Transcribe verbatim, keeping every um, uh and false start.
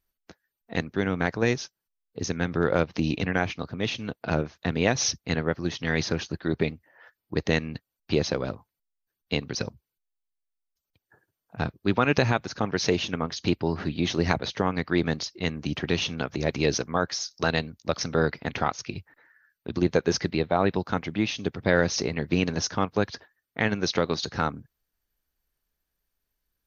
And Bruno Magalhaes is a member of the International Commission of M E S in a revolutionary socialist grouping within P S O L in Brazil. Uh, we wanted to have this conversation amongst people who usually have a strong agreement in the tradition of the ideas of Marx, Lenin, Luxemburg, and Trotsky. We believe that this could be a valuable contribution to prepare us to intervene in this conflict and in the struggles to come.